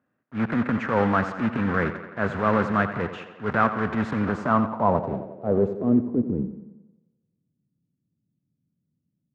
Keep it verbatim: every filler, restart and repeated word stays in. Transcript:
You can control my speaking rate, as well as my pitch, without reducing the sound quality. I respond quickly.